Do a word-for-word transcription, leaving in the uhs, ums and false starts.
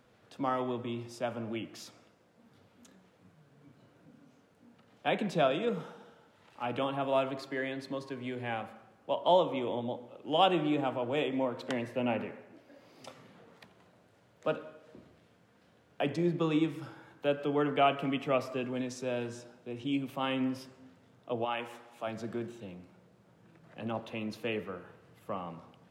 Tomorrow will be seven weeks. I can tell you, I don't have a lot of experience. Most of you have, well, all of you, almost, a lot of you have a way more experience than I do. But I do believe that the Word of God can be trusted when it says that he who finds a wife finds a good thing and obtains favor from